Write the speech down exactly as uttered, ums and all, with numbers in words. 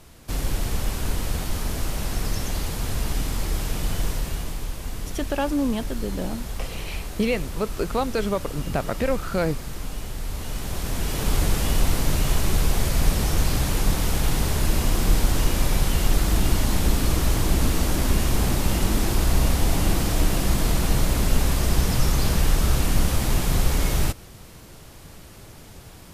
Это разные методы, да. Елена, вот к вам тоже вопрос. Да, во-первых,